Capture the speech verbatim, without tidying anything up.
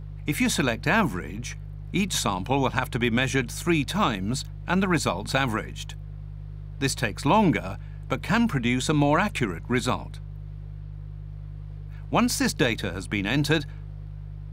If you select average, each sample will have to be measured three times and the results averaged. This takes longer, but can produce a more accurate result. Once this data has been entered,